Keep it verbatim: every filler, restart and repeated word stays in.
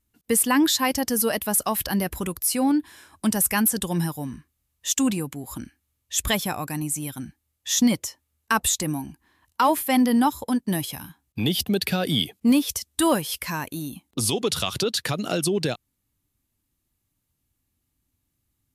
Bislang scheiterte so etwas oft an der Produktion und das Ganze drumherum. Studio buchen, Sprecher organisieren, Schnitt, Abstimmung, Aufwände noch und nöcher. Nicht mit K I. Nicht durch K I. So betrachtet kann also der